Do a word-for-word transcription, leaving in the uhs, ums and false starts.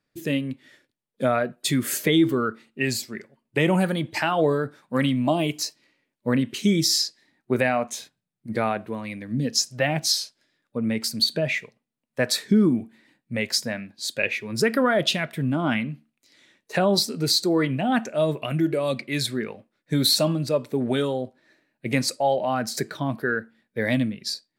thing uh, to favor Israel. They don't have any power or any might or any peace without God dwelling in their midst. That's what makes them special. That's who makes them special. And Zechariah chapter nine tells the story not of underdog Israel, who summons up the will against all odds to conquer their enemies.